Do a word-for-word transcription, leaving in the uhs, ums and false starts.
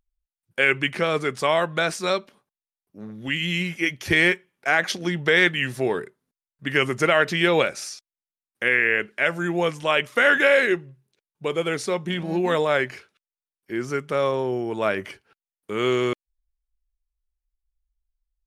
And because it's our mess up, we can't actually ban you for it because it's in our T O S. And everyone's like, fair game. But then there's some people who are like, is it though? Like, uh,